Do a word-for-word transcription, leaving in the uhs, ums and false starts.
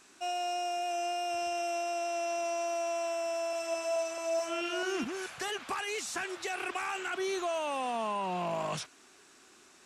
Del Paris Saint-Germain, amigos.